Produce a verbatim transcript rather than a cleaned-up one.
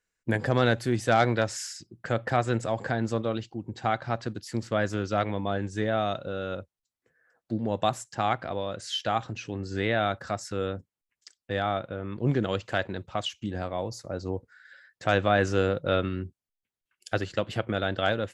Und dann kann man natürlich sagen, dass Kirk Cousins auch keinen sonderlich guten Tag hatte, beziehungsweise sagen wir mal einen sehr äh, Boom-or-Bust-Tag, aber es stachen schon sehr krasse ja, ähm, Ungenauigkeiten im Passspiel heraus. Also teilweise, ähm, also ich glaube, ich habe mir allein drei oder